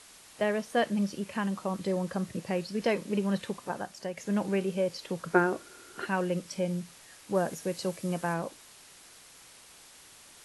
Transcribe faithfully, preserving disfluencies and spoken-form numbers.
there are certain things that you can and can't do on company pages. We don't really want to talk about that today because we're not really here to talk about how LinkedIn works. We're talking about